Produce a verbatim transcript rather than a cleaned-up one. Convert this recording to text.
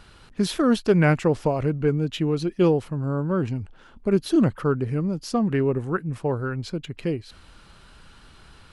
His first and natural thought had been that she was ill from her immersion, but it soon occurred to him that somebody would have written for her in such a case.